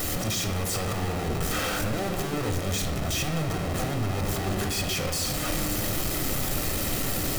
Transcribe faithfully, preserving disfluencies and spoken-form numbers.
двадцатого года. Но по различным причинам группа была только сейчас.